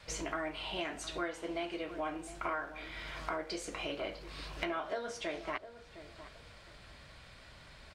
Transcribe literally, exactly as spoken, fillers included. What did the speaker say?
and are enhanced, whereas the negative ones are are dissipated. And I'll illustrate that.